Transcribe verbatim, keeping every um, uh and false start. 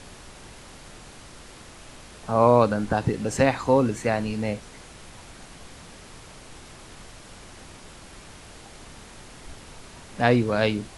اه، ده انت هتبقى سايح خالص يعني هناك. ايوه، ايوه.